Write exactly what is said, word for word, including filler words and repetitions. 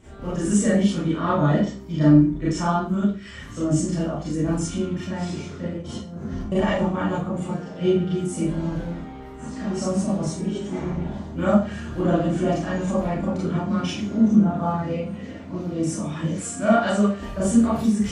Und es ist ja nicht nur die Arbeit, die dann getan wird, sondern es sind halt auch diese ganz vielen kleinen Gespräche. Wenn einfach mal einer kommt und fragt, hey, wie geht's dir? Kann ich sonst noch was für dich tun? Ne? Oder wenn vielleicht einer vorbeikommt und hat mal ein Stück Kuchen dabei und du denkst, oh, jetzt. Ne? Also das sind auch diese